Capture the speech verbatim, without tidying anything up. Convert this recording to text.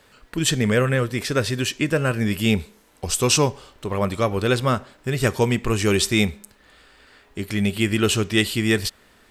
που τους ενημέρωνε ότι η εξέτασή τους ήταν αρνητική. Ωστόσο, το πραγματικό αποτέλεσμα δεν έχει ακόμη προσδιοριστεί. Η κλινική δήλωσε ότι έχει διέρθει